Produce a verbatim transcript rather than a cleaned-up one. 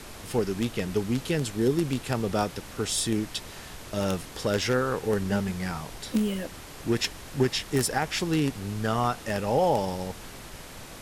for the weekend. The weekends really become about the pursuit of pleasure or numbing out. Yeah. Which which is actually not at all